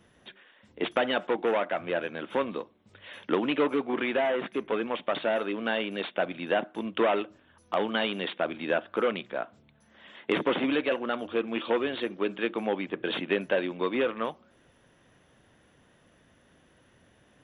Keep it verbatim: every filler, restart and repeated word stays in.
España poco va a cambiar en el fondo. Lo único que ocurrirá es que podemos pasar de una inestabilidad puntual a una inestabilidad crónica. Es posible que alguna mujer muy joven se encuentre como vicepresidenta de un gobierno